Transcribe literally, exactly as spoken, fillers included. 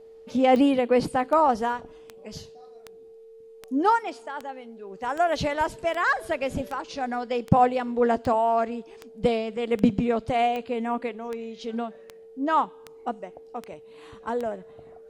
chiarire questa cosa? Non è stata venduta. Allora c'è la speranza che si facciano dei poliambulatori, de, delle biblioteche, no? Che noi... No, no, vabbè, ok. Allora,